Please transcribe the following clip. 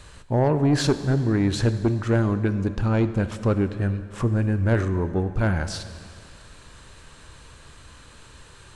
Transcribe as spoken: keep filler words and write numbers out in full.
All recent memories had been drowned in the tide that flooded him from an immeasurable past.